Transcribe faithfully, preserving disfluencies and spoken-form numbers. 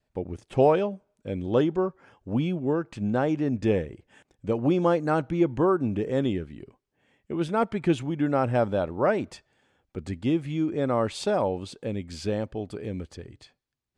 But with toil and labor we worked night and day, that we might not be a burden to any of you. It was not because we do not have that right, but to give you in ourselves an example to imitate.